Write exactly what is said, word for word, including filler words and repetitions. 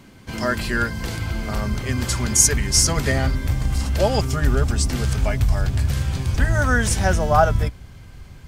park here um, in the Twin Cities. So Dan, what will Three Rivers do with the bike park? Three Rivers has a lot of big